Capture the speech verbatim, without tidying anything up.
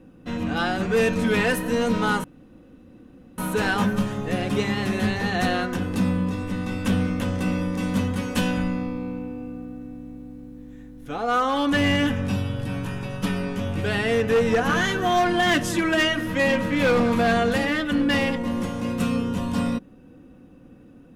I've been twisting myself again. Follow me, baby, I won't let you live if you believe in me.